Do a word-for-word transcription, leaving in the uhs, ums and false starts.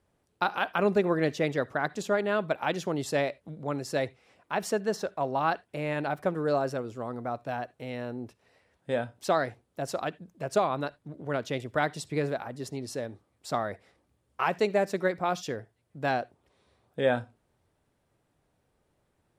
I, I don't think we're going to change our practice right now, but I just want to say, want to say, I've said this a lot, and I've come to realize I was wrong about that. And yeah, sorry. That's I, that's all. I'm not. We're not changing practice because of it. I just need to say I'm sorry. I think that's a great posture. That yeah.